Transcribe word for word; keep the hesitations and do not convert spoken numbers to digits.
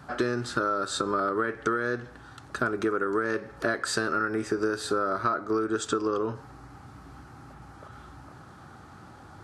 in uh, some uh, red thread, kind of give it a red accent underneath of this uh, hot glue just a little.